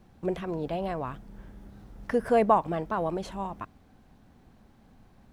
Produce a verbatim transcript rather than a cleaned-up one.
มันทำงี้ได้ไงวะคือเคยบอกมันเปล่าว่าไม่ชอบอะ